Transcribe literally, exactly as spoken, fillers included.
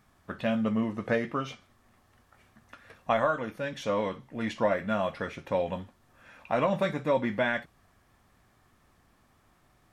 pretend to move the papers? I hardly think so, at least right now, Tricia told him. I don't think that they'll be back